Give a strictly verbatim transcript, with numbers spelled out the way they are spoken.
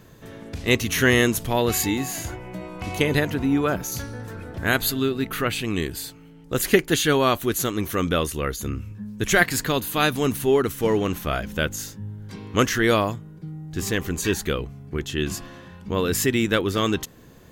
Anti-trans policies. You can't enter the U S. Absolutely crushing news. Let's kick the show off with something from Bells Larsen. The track is called five one four to four one five. That's Montreal to San Francisco, which is, well, a city that was on the... T-